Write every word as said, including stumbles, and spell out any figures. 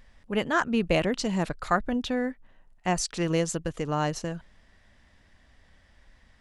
"Would it not be better to have a carpenter?" asked Elizabeth Eliza.